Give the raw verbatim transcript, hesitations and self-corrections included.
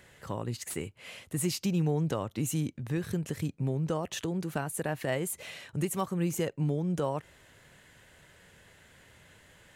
Das ist deine Mundart, unsere wöchentliche Mundartstunde auf S R F eins. Und jetzt machen wir unsere Mundart.